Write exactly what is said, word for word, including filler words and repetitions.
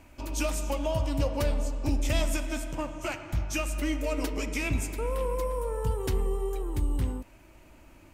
Just belong in your wins. Who cares if it's perfect? Just be one who begins.